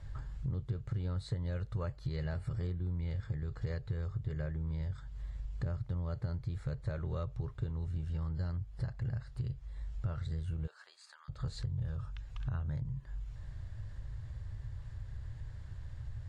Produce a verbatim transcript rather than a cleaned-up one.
Nous te prions, Seigneur, toi qui es la vraie lumière et le créateur de la lumière. Garde-nous attentifs à ta loi pour que nous vivions dans ta clarté. Par Jésus le Christ, notre Seigneur. Amen.